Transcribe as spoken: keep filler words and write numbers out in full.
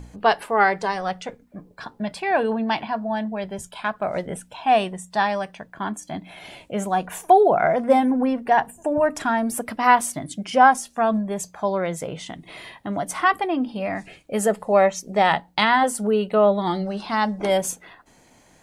But for our dielectric material, we might have one where this kappa or this K, this dielectric constant, is like four. Then we've got four times the capacitance just from this polarization. And what's happening here is, of course, that as we go along, we have this